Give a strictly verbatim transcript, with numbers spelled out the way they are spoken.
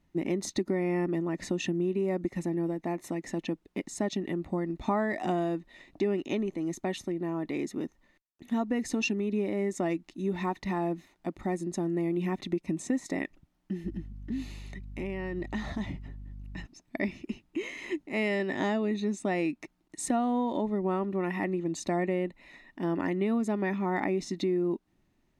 the Instagram and like social media, because I know that that's like such a such an important part of doing anything, especially nowadays with how big social media is. Like, you have to have a presence on there and you have to be consistent. And I, I'm sorry. And I was just like so overwhelmed when I hadn't even started. Um, I knew it was on my heart. I used to do